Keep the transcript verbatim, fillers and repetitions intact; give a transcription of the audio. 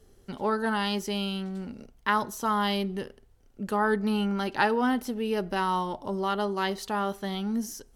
organizing, outside gardening. Like, I want it to be about a lot of lifestyle things